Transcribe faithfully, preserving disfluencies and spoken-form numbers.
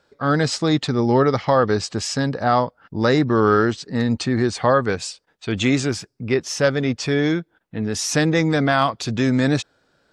earnestly to the Lord of the harvest to send out laborers into his harvest. So Jesus gets seventy-two and is sending them out to do ministry.